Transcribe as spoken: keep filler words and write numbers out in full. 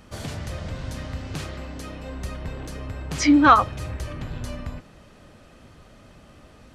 青浩。